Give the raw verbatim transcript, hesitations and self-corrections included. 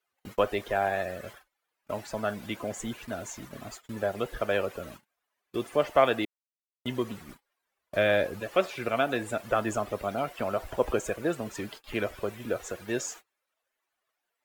hypothécaires, donc ils sont dans les conseillers financiers, dans cet univers-là de travailleurs autonomes. D'autres fois, je parle des immobiliers. Euh, des fois, je suis vraiment dans des, dans des entrepreneurs qui ont leur propre service, donc c'est eux qui créent leurs produits, leurs services.